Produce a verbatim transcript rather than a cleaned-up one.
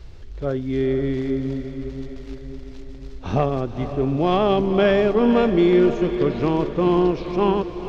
Ah, dites-moi, mère, ma mie, ce que j'entends chanter.